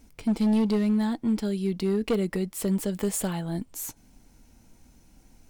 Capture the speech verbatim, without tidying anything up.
Continue doing that until you do get a good sense of the silence.